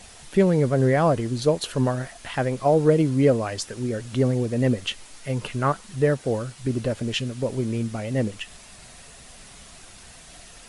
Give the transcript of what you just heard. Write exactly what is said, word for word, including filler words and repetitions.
Feeling of unreality results from our having already realized that we are dealing with an image, and cannot, therefore, be the definition of what we mean by an image.